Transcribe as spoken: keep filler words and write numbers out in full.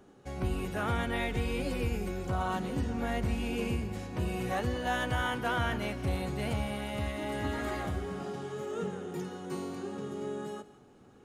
நீதானடி வானில் மதி நீ அல்ல நான் தானே தேந்தேன்